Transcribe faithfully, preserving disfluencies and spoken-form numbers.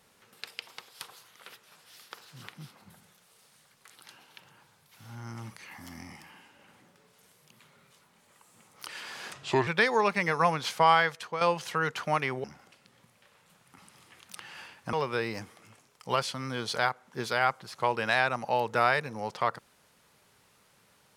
Okay. So today we're looking at Romans five, twelve through twenty-one. And all of the lesson is apt, is apt. It's called In Adam All Died, and we'll talk